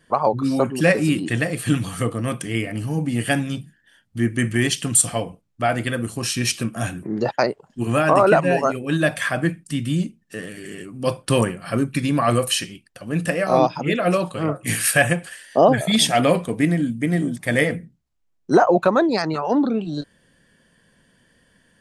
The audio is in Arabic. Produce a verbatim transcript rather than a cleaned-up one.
راح هو كسر له وتلاقي السي في. تلاقي في المهرجانات ايه يعني، هو بيغني بي بي بيشتم صحابه، بعد كده بيخش يشتم اهله، دي حقيقة. وبعد اه لا كده مغ... يقول لك حبيبتي دي آه، بطايه، حبيبتي دي معرفش ايه. طب انت ايه اه عل... ايه حبيبتي العلاقه يعني؟ اه فاهم؟ مفيش اه علاقه بين ال... بين الكلام. لا وكمان يعني عمر